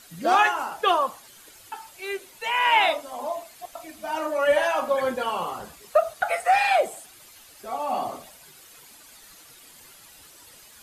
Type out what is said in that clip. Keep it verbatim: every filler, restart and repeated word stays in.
What the f is that? Oh, the whole fucking battle royale going on. What the fuck is this? Dog.